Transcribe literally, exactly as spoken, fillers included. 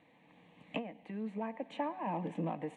Aunt Du's like a child, his mother